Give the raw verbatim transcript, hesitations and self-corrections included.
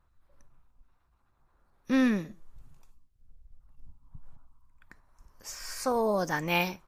うん。そうだね。